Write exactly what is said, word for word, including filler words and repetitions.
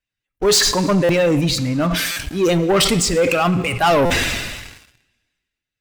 pues con contenido de Disney, ¿no? Y en Wall Street se ve que lo han petado.